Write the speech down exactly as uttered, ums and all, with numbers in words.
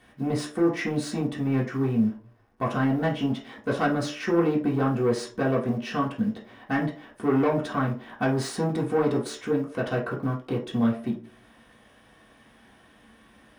The misfortune seemed to me a dream, but I imagined that I must surely be under a spell of enchantment, and for a long time I was so devoid of strength that I could not get to my feet.